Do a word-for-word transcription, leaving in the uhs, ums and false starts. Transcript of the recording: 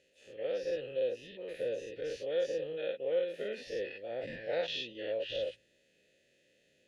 neunzehnhundertsiebenundvierzig bis neunzehnhundertneunundfünfzig war Higashi Hauptstadt.